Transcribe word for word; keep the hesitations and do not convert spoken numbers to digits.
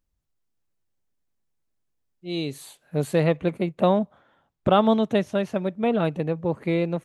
Isso. Você replica, então, para manutenção isso é muito melhor, entendeu? Porque no